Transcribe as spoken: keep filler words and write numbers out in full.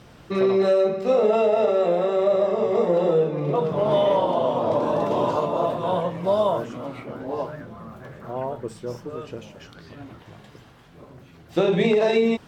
بسیار خوبه. چشم. فبأي